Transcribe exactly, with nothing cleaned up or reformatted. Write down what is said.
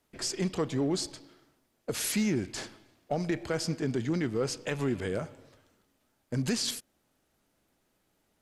introduced a field omnipresent in the universe everywhere, and this